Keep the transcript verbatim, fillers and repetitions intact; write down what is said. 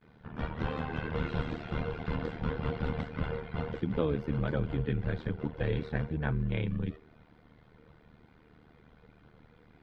Chúng tôi xin mở đầu chương trình thời sự quốc tế sáng thứ Năm ngày mười